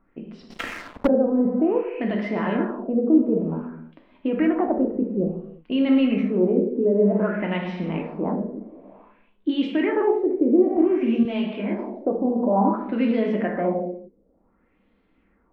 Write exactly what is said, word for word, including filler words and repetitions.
Πρωταγωνιστή, μεταξύ άλλων, η Νικόλ Κίντμαν, η οποία είναι καταπληκτική. Είναι mini series, δηλαδή δεν πρόκειται να έχει συνέχεια. Η ιστορία τώρα έχει εξής. Είναι τρεις γυναίκες στο Χονγκ Κονγκ του δύο χιλιάδες δεκατέσσερα.